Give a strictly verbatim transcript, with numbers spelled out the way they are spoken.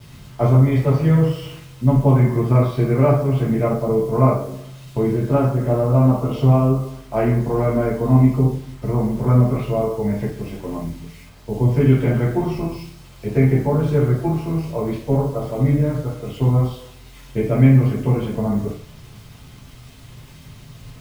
As administracións non poden cruzarse de brazos e mirar para outro lado, pois detrás de cada drama persoal hai un problema económico, perdón, un problema persoal con efectos económicos. O Concello ten recursos e ten que pôr eses recursos ao dispor das familias, das persoas e tamén dos sectores económicos.